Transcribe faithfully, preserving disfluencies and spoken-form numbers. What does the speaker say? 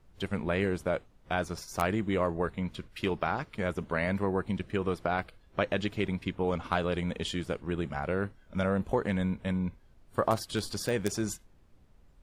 different layers that as a society we are working to peel back. As a brand, we're working to peel those back by educating people and highlighting the issues that really matter and that are important. And, and for us just to say this is